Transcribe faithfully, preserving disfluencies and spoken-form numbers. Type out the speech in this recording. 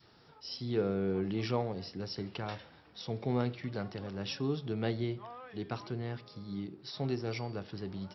si euh, les gens, et là c'est le cas, sont convaincus de l'intérêt de la chose, de mailler les partenaires qui sont des agents de la faisabilité